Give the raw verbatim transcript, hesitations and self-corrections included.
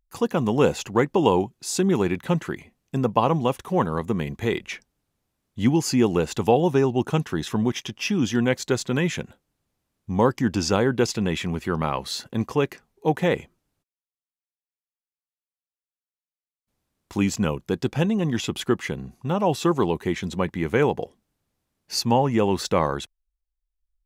click on the list right below Simulated Country in the bottom left corner of the main page. You will see a list of all available countries from which to choose your next destination. Mark your desired destination with your mouse and click OK. Please note that depending on your subscription, not all server locations might be available. Small yellow stars